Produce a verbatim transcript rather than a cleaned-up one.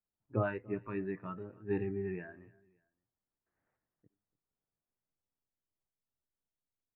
Gayet yapay zekada verebilir yani.